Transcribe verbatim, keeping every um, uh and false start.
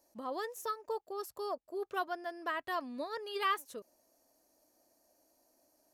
भवन सङ्घको कोषको कुप्रबन्धनबाट म निराश छु।